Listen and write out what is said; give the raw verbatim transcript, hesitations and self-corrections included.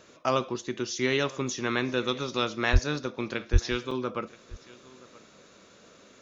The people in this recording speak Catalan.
a la constitució i el funcionament de totes les meses de contractació del Departament.